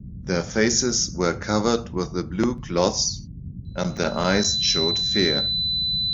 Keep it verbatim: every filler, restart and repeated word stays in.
Their faces were covered with a blue cloth, and their eyes showed fear.